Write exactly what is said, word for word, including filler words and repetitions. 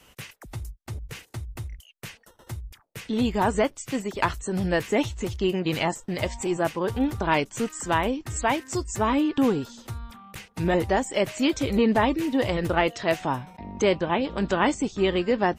Liga setzte sich achtzehnhundertsechzig gegen den ersten F C Saarbrücken drei zu zwei, zwei zu zwei durch. Mölders erzielte in den beiden Duellen drei Treffer. Der dreiunddreißigjährige war